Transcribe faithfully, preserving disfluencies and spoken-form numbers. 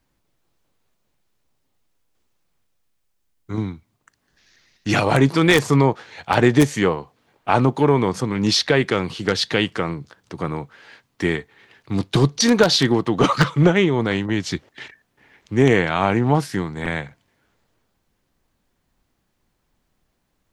うん。いや、割とね、その、あれですよ。あの頃のその西会館、東会館とかのって、もうどっちが仕事かわかんないようなイメージ、ねえ、ありますよね。